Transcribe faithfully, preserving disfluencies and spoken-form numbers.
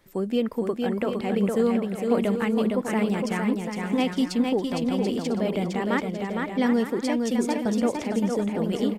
phối viên khu vực Ấn Độ Thái Bình Dương, Hội đồng An ninh Quốc gia Nhà Trắng, ngay khi chính phủ Tổng thống Mỹ Joe Biden ra mắt là người phụ trách chính sách Ấn Độ Thái Bình Dương của Mỹ.